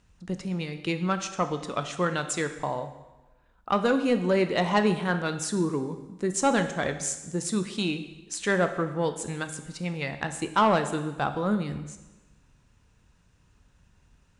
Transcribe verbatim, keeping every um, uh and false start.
Batamia gave much trouble to Ashur-natsir-pal. Although he had laid a heavy hand on Suru, the southern tribes, the Suhi, stirred up revolts in Mesopotamia as the allies of the Babylonians.